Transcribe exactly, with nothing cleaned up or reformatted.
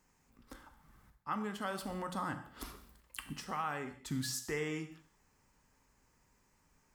I'm going to try this one more time. Try to stay